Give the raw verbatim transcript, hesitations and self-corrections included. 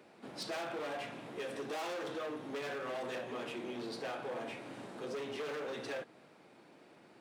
Stopwatch, if the dollars don't matter all that much, you can use a stopwatch because they generally tend